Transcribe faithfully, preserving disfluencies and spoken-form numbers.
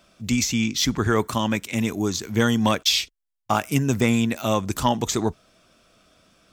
D C superhero comic, and it was very much uh, in the vein of the comic books that were